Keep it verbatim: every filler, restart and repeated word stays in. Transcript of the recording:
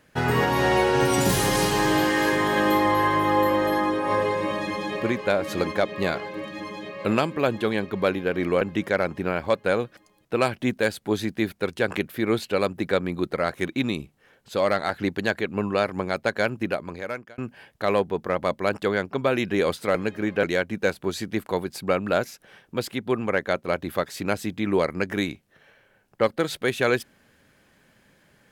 Berita selengkapnya. Enam pelancong yang kembali dari luar di karantina hotel telah dites positif terjangkit virus dalam tiga minggu terakhir ini. Seorang ahli penyakit menular mengatakan tidak mengherankan kalau beberapa pelancong yang kembali dari Australia negeri Dahlia dites positif covid sembilan belas meskipun mereka telah divaksinasi di luar negeri. Dokter spesialis